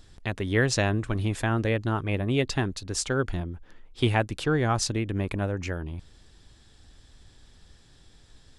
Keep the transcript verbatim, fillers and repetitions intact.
At the year's end, when he found they had not made any attempt to disturb him, he had the curiosity to make another journey.